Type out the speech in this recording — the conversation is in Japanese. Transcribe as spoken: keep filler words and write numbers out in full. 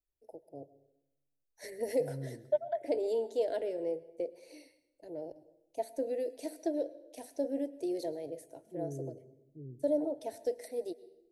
ここ、このうん。中に現金あるよねって、あの、キャフトブル、キャフトブル、キャフトブルって言うじゃないですか、フうランス語で。ん。うん。それもキャフトクレディ